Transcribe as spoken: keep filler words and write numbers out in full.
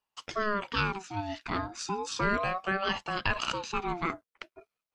Mae'r gerdd weddugol sy'n sôn am brofiadau erchyll a rhyfel.